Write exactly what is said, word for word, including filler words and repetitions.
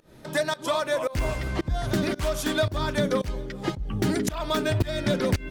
Then I draw it up. Because she love it up.